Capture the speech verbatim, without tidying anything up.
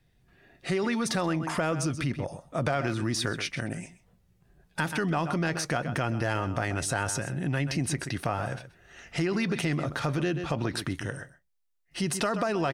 Haley was telling crowds of people about his research journey. After Malcolm X got gunned down by an assassin in nineteen sixty-five, Haley became a coveted public speaker. He'd start by lecturing